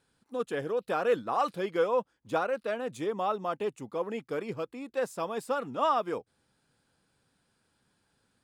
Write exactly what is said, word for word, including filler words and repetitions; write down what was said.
નો ચહેરો ત્યારે લાલ થઈ ગયો જ્યારે તેણે જે માલ માટે ચૂકવણી કરી હતી તે સમયસર ન આવ્યો.